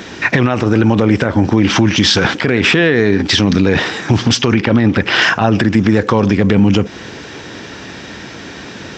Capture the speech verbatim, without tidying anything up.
È un'altra delle modalità con cui il Fulcis cresce. Ci sono delle storicamente altri tipi di accordi che abbiamo già